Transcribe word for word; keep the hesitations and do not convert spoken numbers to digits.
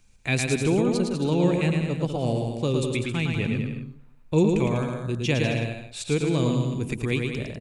As the doors at the lower end of the hall closed behind him, Otar the Jeddak stood alone with the great dead.